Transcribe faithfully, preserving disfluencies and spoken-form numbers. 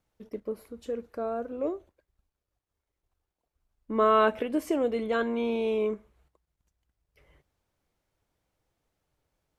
posso cercarlo, ma credo siano degli anni